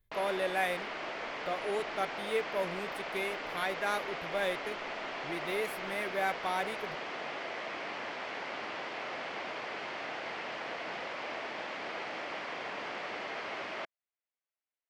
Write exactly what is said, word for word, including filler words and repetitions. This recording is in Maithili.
कऽ लेलनि तऽ ओ तटीय पहुँचके फायदा उठबैत विदेशमे व्यापारिक